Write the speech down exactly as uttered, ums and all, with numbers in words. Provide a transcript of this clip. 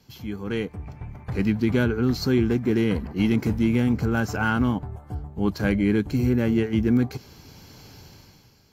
shii hore kadib dagaal culus ay la galeen ciidanka deegaanka Laascaano oo taageero ka helaya ciidamada